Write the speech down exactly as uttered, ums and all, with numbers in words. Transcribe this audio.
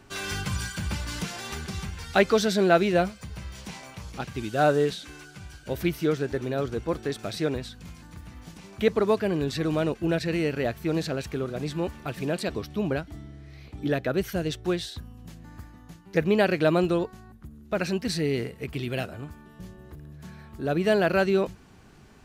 Hay cosas en la vida, actividades, oficios, determinados deportes, pasiones, que provocan en el ser humano una serie de reacciones a las que el organismo al final se acostumbra y la cabeza después termina reclamando para sentirse equilibrada, ¿no? La vida en la radio